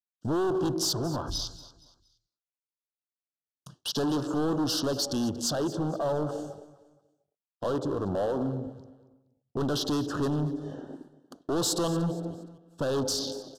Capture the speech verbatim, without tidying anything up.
Wo gibt's sowas? Stell dir vor, du schlägst die Zeitung auf, heute oder morgen, und da steht drin, Ostern fällt